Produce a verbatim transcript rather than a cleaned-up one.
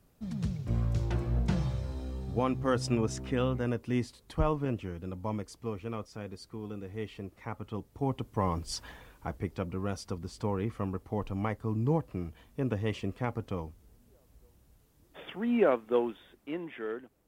One person was killed and at least twelve injured in a bomb explosion outside a school in the Haitian capital, Port-au-Prince. I picked up the rest of the story from reporter Michael Norton in the Haitian capital. Three of those injured